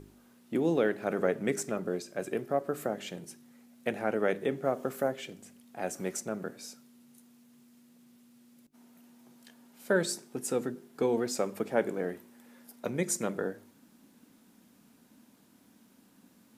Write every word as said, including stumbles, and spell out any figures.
You will learn how to write mixed numbers as improper fractions and how to write improper fractions as mixed numbers. First, let's over, go over some vocabulary. A mixed number